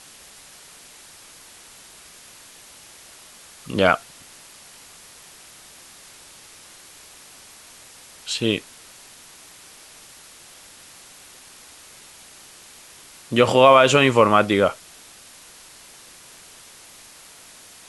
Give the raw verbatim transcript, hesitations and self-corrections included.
Ya, sí. Yo jugaba eso en informática.